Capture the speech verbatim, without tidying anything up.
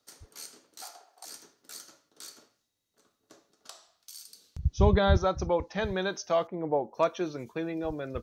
So guys, that's about ten minutes talking about clutches and cleaning them and the